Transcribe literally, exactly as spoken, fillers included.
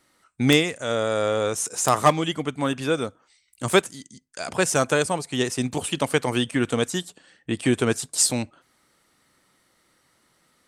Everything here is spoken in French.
Mais heu, ç ça ramollit complètement l'épisode. En fait, i i après c'est intéressant parce qu'il y a c'est une poursuite en fait en véhicule automatique, véhicules automatiques qui sont